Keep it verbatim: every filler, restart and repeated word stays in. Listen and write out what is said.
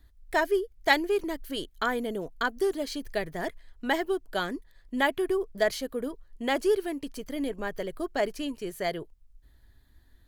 కవి తన్వీర్ నఖ్వీ ఆయనను అబ్దుర్ రషీద్ కర్దార్, మెహబూబ్ ఖాన్, నటుడు, దర్శకుడు నజీర్ వంటి చిత్ర నిర్మాతలకు పరిచయం చేశారు.